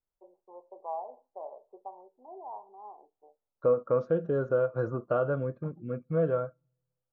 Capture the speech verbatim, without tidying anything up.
coisas que você gosta, fica muito melhor, não acha? Com, com certeza, é. O resultado é muito, muito melhor.